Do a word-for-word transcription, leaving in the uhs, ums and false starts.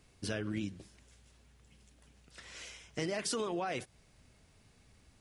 as I read. An excellent wife